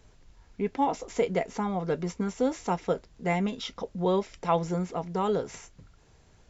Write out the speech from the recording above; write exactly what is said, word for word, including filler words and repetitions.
reports said that some of the businesses suffered damage worth thousands of dollars